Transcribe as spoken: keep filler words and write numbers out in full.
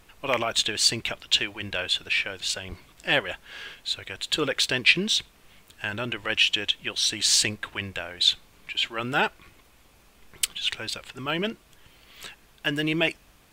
What I'd like to do is sync up the two windows so they show the same area. So go to Tool Extensions, and under Registered you'll see Sync Windows. Just run that. Just close that for the moment. And then you make